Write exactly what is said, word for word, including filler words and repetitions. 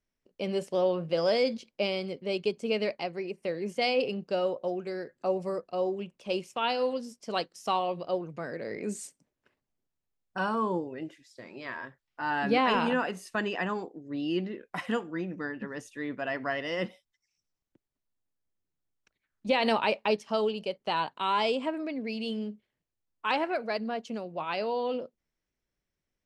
in this little village, and they get together every Thursday and go older over old case files to like solve old murders. Oh, interesting. Yeah. Um, yeah. I, you know, it's funny. I don't read. I don't read murder mystery, but I write it. Yeah, no, I I totally get that. I haven't been reading. I haven't read much in a while.